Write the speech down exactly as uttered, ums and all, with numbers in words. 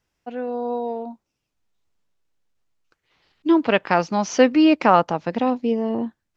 Claro. Não, por acaso não sabia que ela estava grávida.